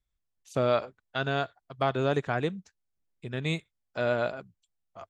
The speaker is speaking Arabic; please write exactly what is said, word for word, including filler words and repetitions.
فأنا بعد ذلك علمت أنني آه،